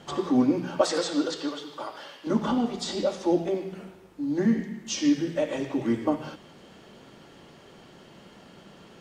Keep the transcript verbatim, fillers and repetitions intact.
på kunden og sætter sig ned og skriver sit program. Nu kommer vi til at få en ny type af algoritmer.